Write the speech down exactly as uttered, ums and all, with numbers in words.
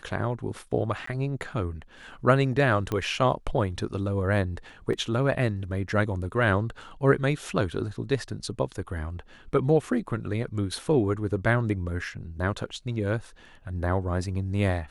cloud will form a hanging cone, running down to a sharp point at the lower end, which lower end may drag on the ground, or it may float a little distance above the ground, but more frequently it moves forward with a bounding motion, now touching the earth and now rising in the air.